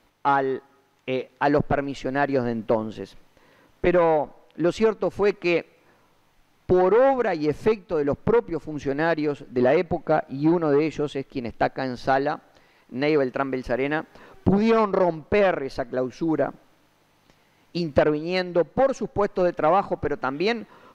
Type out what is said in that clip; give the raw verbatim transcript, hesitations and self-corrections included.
al, eh, a los permisionarios de entonces. Pero lo cierto fue que por obra y efecto de los propios funcionarios de la época, y uno de ellos es quien está acá en sala, Ney Beltrán Beltzarena, pudieron romper esa clausura, interviniendo por sus puestos de trabajo, pero también